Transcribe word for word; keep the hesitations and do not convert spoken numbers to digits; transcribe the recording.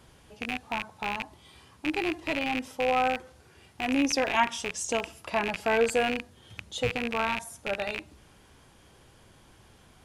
In a crock pot, I'm going to put in four, and these are actually still kind of frozen chicken breasts, but I